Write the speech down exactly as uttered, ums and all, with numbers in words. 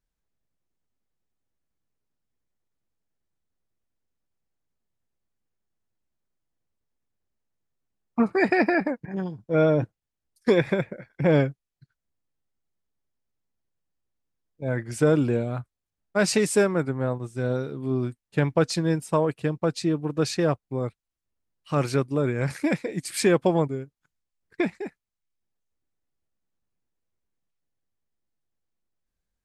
Evet. Evet. Ya güzel ya. Ben şey sevmedim yalnız ya. Bu Kempachi'nin sava Kempachi'yi burada şey yaptılar. Harcadılar ya. Hiçbir şey yapamadı.